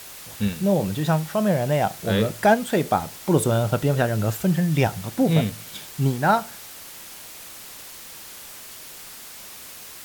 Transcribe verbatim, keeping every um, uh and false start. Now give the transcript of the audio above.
嗯，那我们就像双面人那样，我们干脆把布鲁斯·韦恩和蝙蝠侠人格分成两个部分。嗯、你呢，